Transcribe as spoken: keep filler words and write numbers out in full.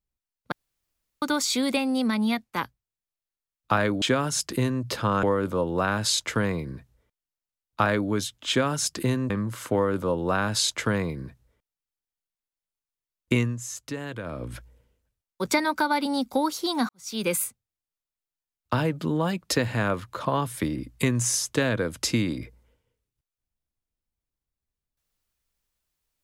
ちょうど終電に間に合った。I was just in time for the last train. I was just in time for the last train. Instead of お茶の代わりにコーヒーが欲しいです。I'd like to have coffee instead of tea.